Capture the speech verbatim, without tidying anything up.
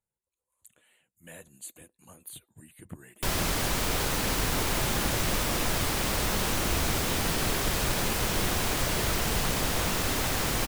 Madden spent months recuperating.